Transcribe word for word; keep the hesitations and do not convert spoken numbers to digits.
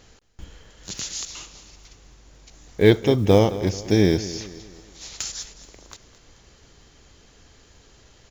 Это да, стс.